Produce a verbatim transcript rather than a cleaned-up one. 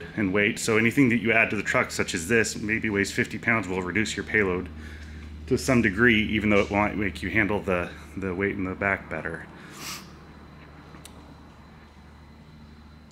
in weight. So anything that you add to the truck, such as this, maybe weighs fifty pounds, will reduce your payload to some degree, even though it won't make you handle the, the weight in the back better.